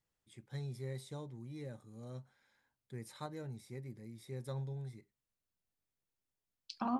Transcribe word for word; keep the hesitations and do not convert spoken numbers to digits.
去喷一些消毒液和对擦掉你鞋底的一些脏东西。